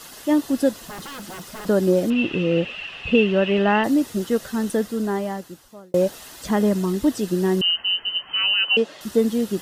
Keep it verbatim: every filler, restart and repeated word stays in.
yang ku zu do ne ni e pe yo re la ni thun ju khan za du na ya gi thole chale mang bu ji gi na zen ju gi